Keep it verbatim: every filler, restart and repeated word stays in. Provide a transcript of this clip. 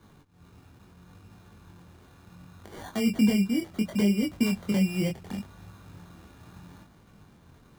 А у тебя есть, у тебя есть версия розетки?